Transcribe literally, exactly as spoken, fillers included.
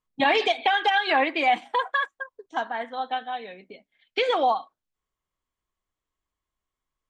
有一点，刚刚有一点，坦白说，刚刚有一点。其实我